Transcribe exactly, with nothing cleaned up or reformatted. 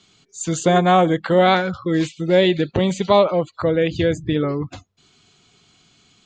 Susana Aldecoa, who is today the principal of Colegio Estilo.